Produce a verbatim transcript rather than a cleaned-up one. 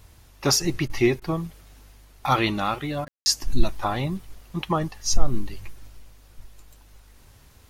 Das Epitheton "arenaria" ist Latein und meint sandig.